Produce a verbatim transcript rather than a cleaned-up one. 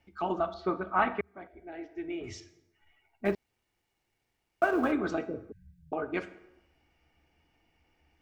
He called up so that I could recognize Denise. And by the way, it was like a dollar gift.